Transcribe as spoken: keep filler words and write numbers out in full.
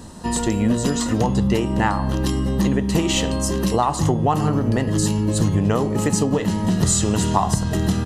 to users you want to date now. Invitations last for one hundred minutes, so you know if it's a win as soon as possible.